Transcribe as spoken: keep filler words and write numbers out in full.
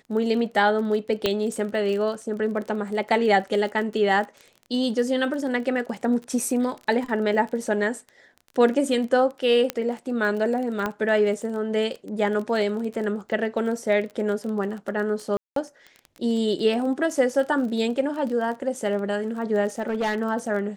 muy limitado, muy pequeño y siempre digo, siempre importa más la calidad que la cantidad. Y yo soy una persona que me cuesta muchísimo alejarme de las personas porque siento que estoy lastimando a las demás, pero hay veces donde ya no podemos y tenemos que reconocer que no son buenas para nosotros. Y, y es un proceso también que nos ayuda a crecer, ¿verdad? Y nos ayuda a desarrollarnos, a saber